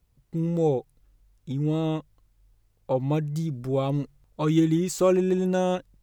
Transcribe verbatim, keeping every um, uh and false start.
Kumo, iwa, omadi, buamu, oyeli sole lelena